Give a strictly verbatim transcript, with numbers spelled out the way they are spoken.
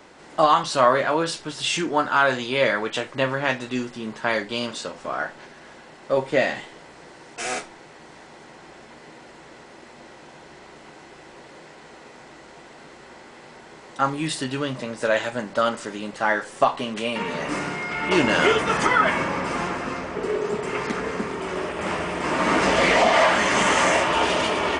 Oh, I'm sorry. I was supposed to shoot one out of the air, which I've never had to do the entire game so far. Okay. I'm used to doing things that I haven't done for the entire fucking game yet. You know. Use the turret!